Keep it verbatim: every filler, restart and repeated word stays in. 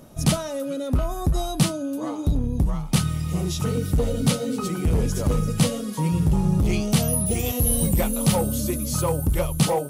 Spy when I'm on the move. Headed straight for the money. We got the whole city sold up, roll